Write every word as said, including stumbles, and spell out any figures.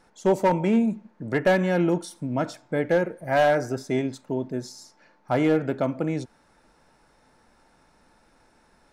So for me, Britannia looks much better as the sales growth is higher. The company is